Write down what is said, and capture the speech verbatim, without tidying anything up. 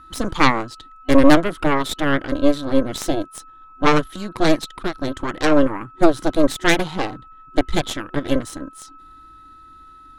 Some paused, and a number of girls stirred uneasily in their seats, while a few glanced quickly toward Eleanor, who was looking straight ahead, the picture of innocence.